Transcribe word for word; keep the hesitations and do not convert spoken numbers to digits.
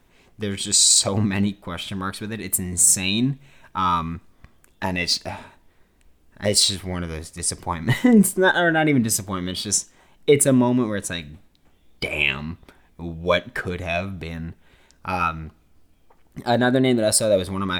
There's just so many question marks with it. It's insane. Um, and it's uh, it's just one of those disappointments. not, or not even disappointments. It's just, it's a moment where it's like, damn, what could have been. Um, another name that I saw that was one of my